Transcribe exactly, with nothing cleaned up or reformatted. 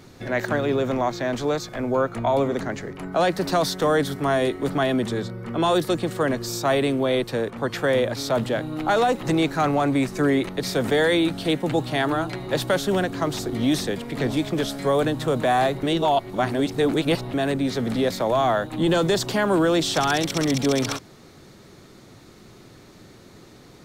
And I currently live in Los Angeles and work all over the country. I like to tell stories with my, with my images. I'm always looking for an exciting way to portray a subject. I like the Nikon one V three. It's a very capable camera, especially when it comes to usage, because you can just throw it into a bag. The amenities of a D S L R. You know, this camera really shines when you're doing